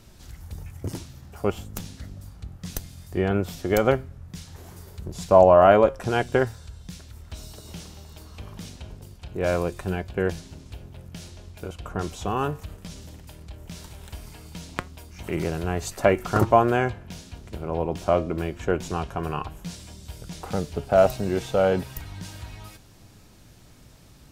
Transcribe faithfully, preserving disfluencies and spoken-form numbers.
Twist the ends together. Install our eyelet connector. The eyelet connector just crimps on. So you get a nice tight crimp on there. Give it a little tug to make sure it's not coming off. Crimp the passenger side.